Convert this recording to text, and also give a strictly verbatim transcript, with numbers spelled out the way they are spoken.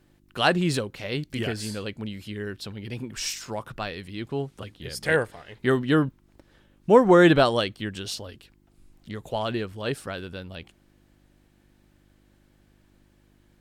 glad he's okay because, yes. you know, like when you hear someone getting struck by a vehicle, like, yeah, it's terrifying. You're, you're more worried about like, you're just like your quality of life rather than like,